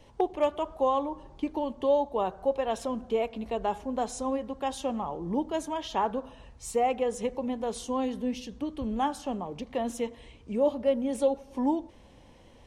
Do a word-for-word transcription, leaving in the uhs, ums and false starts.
O protocolo, que contou com a cooperação técnica da Fundação Educacional Lucas Machado, segue as recomendações do Instituto Nacional de Câncer e organiza o fluxo